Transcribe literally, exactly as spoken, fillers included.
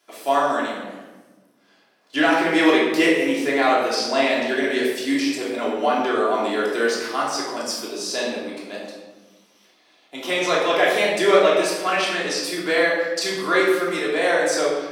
a farmer anymore. You're not going to be able to get anything out of this land. You're going to be a fugitive and a wanderer on the earth. There is consequence for the sin that we commit. And Cain's like, look, I can't do it. Like, this punishment is too bear, too great for me to bear. And so